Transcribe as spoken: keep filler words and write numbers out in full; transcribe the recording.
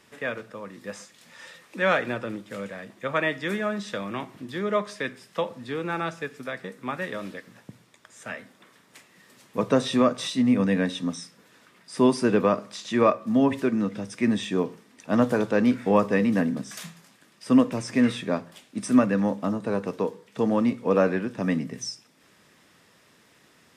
てある通りです。では稲富兄弟、ヨハネじゅうよん章のじゅうろく節とじゅうなな節だけまで読んでください。私は父にお願いします。そうすれば父はもう一人の助け主をあなた方にお与えになります。その助け主がいつまでもあなた方と共におられるためにです。